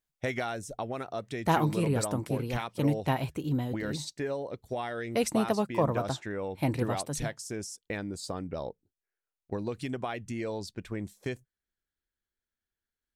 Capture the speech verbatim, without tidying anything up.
Hey guys, I want to update Tämä on kirjaston kirja, ja nyt tämä ehti imeytyy. Eikö niitä voi korvata? Henry vastasi. Texas and the Sun Belt. We're looking to buy deals between fifty